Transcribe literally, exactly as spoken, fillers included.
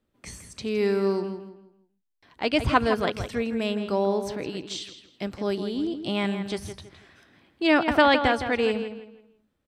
to, I guess, have those like three main goals for each employee, and just, you know, I felt like that was pretty